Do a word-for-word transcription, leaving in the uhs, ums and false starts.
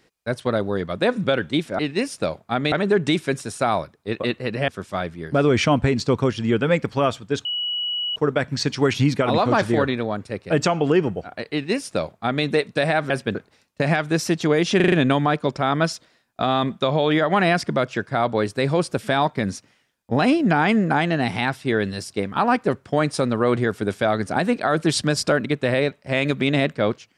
That's what I worry about. They have a better defense. It is, though. I mean, I mean, their defense is solid. It it, it had for five years. By the way, Sean Payton's still coach of the year. They make the playoffs with this quarterbacking situation. He's got to be coach of the year. I love my forty to one ticket. It's unbelievable. Uh, it is, though. I mean, they, they have has been to have this situation and no Michael Thomas um, the whole year. I want to ask about your Cowboys. They host the Falcons. Laying nine, nine and a half here in this game. I like the points on the road here for the Falcons. I think Arthur Smith's starting to get the hang of being a head coach.